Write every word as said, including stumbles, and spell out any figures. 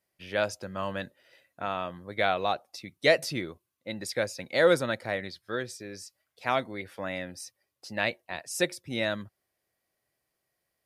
just a moment. Um, we got a lot to get to in discussing Arizona Coyotes versus Calgary Flames tonight at six p.m.